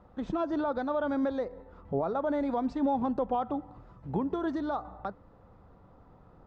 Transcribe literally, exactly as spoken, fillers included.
కృష్ణా జిల్లా గన్నవరం ఎమ్మెల్యే వల్లభనేని వంశీమోహన్తో పాటు గుంటూరు జిల్లా